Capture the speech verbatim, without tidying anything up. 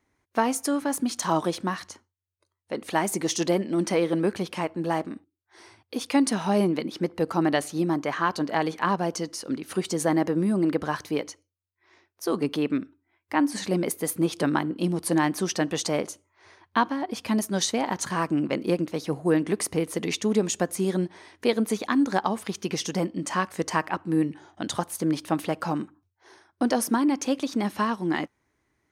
Weißt du, was mich traurig macht? Wenn fleißige Studenten unter ihren Möglichkeiten bleiben. Ich könnte heulen, wenn ich mitbekomme, dass jemand, der hart und ehrlich arbeitet, um die Früchte seiner Bemühungen gebracht wird. Zugegeben, ganz so schlimm ist es nicht um meinen emotionalen Zustand bestellt. Aber ich kann es nur schwer ertragen, wenn irgendwelche hohlen Glückspilze durch Studium spazieren, während sich andere aufrichtige Studenten Tag für Tag abmühen und trotzdem nicht vom Fleck kommen. Und aus meiner täglichen Erfahrung als